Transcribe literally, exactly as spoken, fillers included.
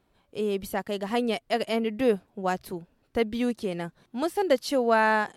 eh, bisa kai ga hanyar R N two wato ta biyu kenan. Mun san da cewa